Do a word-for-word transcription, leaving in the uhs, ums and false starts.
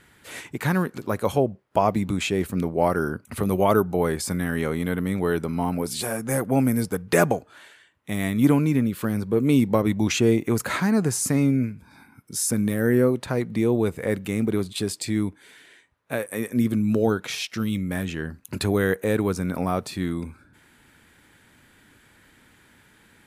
It kind of like a whole Bobby Boucher from the water, from the Water Boy scenario. You know what I mean? Where the mom was, yeah, that woman is the devil and you don't need any friends but me, Bobby Boucher. It was kind of the same scenario type deal with Ed Gein, but it was just to uh, an even more extreme measure to where Ed wasn't allowed to